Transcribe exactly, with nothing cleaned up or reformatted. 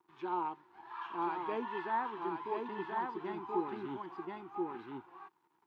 job. Uh, Gage is averaging fourteen, uh, Gage is averaging fourteen points a game for us. Mm-hmm.